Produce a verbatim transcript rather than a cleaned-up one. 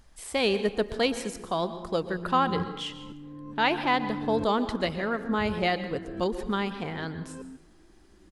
Say that the place is called Clover Cottage. I had to hold on to the hair of my head with both my hands.